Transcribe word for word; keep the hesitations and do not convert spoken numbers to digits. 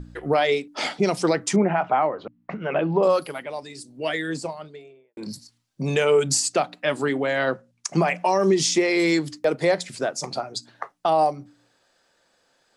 right, you know, for like two and a half hours. And then I look and I got all these wires on me and nodes stuck everywhere. My arm is shaved. Got to pay extra for that sometimes. Um,